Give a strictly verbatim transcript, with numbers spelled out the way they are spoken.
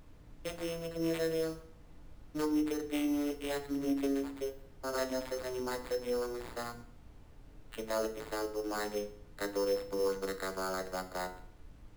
Deprimi general. Non mi terpeni e assolutamente Ладно, заниматься делом и сам. Читал и писал бумаги, которые спор браковал адвокат.